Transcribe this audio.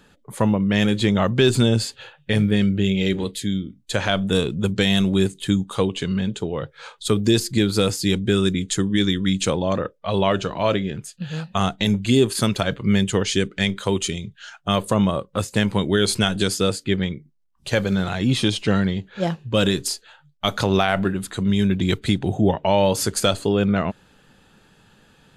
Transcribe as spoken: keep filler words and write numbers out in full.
from a managing our business and then being able to to have the the bandwidth to coach and mentor. So this gives us the ability to really reach a lot of, a larger audience mm-hmm. uh, and give some type of mentorship and coaching uh, from a, a standpoint where it's not just us giving Kevin and Aisha's journey, yeah. but it's a collaborative community of people who are all successful in their own